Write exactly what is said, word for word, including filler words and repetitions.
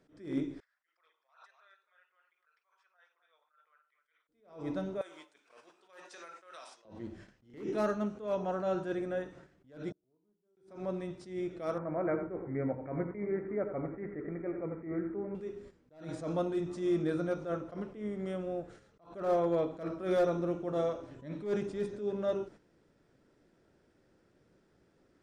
ఆ విధంగా ఈ ప్రభుత్వ హత్యలు అంటాడు. అసలు అవి ఏ కారణంతో ఆ మరణాలు జరిగినాయి, అది కోవిడ్ సంబంధించి కారణమా, లేకపోతే మేము ఒక కమిటీ వేసి ఆ కమిటీ టెక్నికల్ కమిటీ వెళ్తూ ఉంది, దానికి సంబంధించి నిజ నిర్ధారణ కమిటీ మేము అక్కడ కలెక్టర్ గారు అందరూ కూడా ఎంక్వైరీ చేస్తూ ఉన్నారు.